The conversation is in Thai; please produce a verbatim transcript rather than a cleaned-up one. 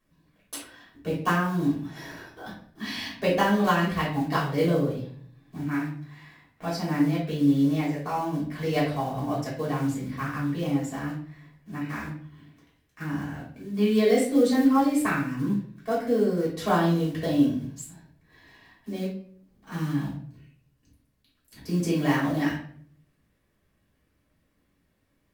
ไปตั้งไปตั้งร้านขายของเก่าได้เลยนะคะเพราะฉะนั้นเนี่ยปีนี้เนี่ยจะต้องเคลียร์ของออกจากโกดังสินค้าอัมเพียร์ซะนะคะ New Year Resolution ข้อที่สามก็คือ try new things นี่จริงๆแล้วเนี่ย